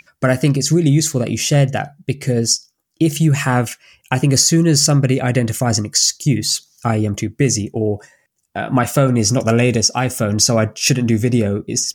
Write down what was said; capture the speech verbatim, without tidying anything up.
But I think it's really useful that you shared that, because if you have, I think as soon as somebody identifies an excuse, that is I'm too busy, or uh, my phone is not the latest iPhone, so I shouldn't do video, it's